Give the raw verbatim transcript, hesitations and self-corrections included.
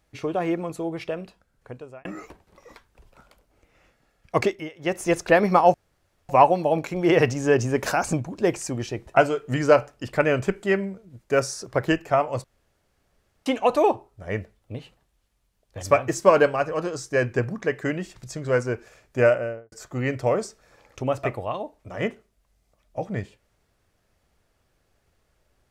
Schulterheben und so gestemmt. Könnte sein. Okay, jetzt, jetzt klär mich mal auf. Warum, warum kriegen wir diese, diese krassen Bootlegs zugeschickt? Also, wie gesagt, ich kann dir einen Tipp geben. Das Paket kam aus... Martin Otto? Nein. Nicht? Es war, es war der Martin Otto, ist der, der Bootleg-König, beziehungsweise der äh, skurrilen Toys. Thomas Pecoraro? Nein, auch nicht.